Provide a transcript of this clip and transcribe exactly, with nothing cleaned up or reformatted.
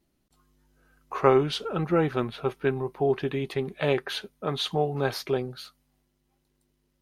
Crows and ravens have been reported eating eggs and small nestlings.